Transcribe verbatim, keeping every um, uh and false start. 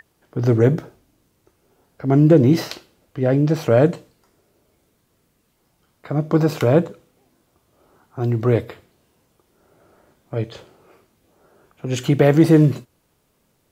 with the rib. Come underneath, behind the thread. Come up with the thread, and you break. Right. So just keep everything